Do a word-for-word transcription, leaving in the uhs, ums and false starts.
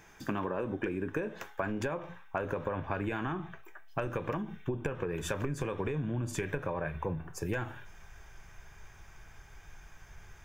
பண்ணக்கூடாது, புக்கில் இருக்குது. பஞ்சாப், அதுக்கப்புறம் ஹரியானா, அதுக்கப்புறம் உத்தரப்பிரதேஷ் அப்படின்னு சொல்லக்கூடிய மூணு ஸ்டேட்டு கவர் ஆகிருக்கும். சரியா?